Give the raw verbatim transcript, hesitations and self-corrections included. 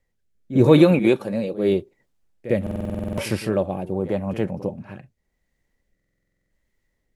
以后英语肯定也会变成实时的话，就会变成这种状态。